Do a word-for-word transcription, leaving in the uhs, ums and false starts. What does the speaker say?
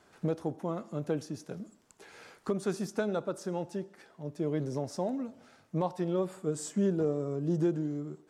mettre au point un tel système. Comme ce système n'a pas de sémantique en théorie des ensembles, Martin Löf suit le, l'idée du,